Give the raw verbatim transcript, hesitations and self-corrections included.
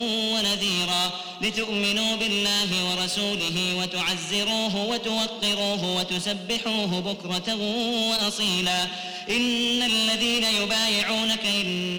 ونذيرا لتؤمنوا بالله ورسوله وتعزروه وتوقروه وتسبحوه بكرة وأصيلا إن الذين يبايعونك